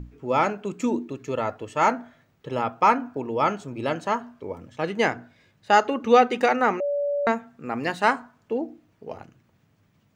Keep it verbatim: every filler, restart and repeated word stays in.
ribuan, tujuh, tujuh ratusan, delapan, puluhan, sembilan satuan. Selanjutnya, satu, dua, tiga, enam. Nah, enam-nya satuan.